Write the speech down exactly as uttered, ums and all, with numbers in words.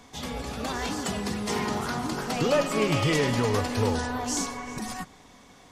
Let me hear your applause.